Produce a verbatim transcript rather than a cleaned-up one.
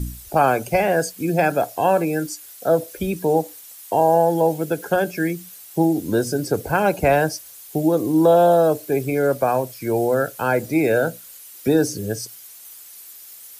podcast, you have an audience of people all over the country who listen to podcasts who would love to hear about your idea, business,